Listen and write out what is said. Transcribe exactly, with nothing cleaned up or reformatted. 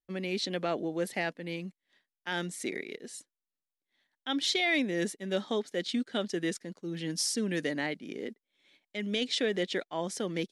determination about what was happening. I'm serious. I'm sharing this in the hopes that you come to this conclusion sooner than I did, and make sure that you're also making